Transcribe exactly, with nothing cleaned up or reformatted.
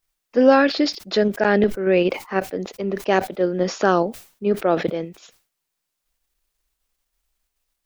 The largest Junkanoo parade happens in the capital Nassau, New Providence.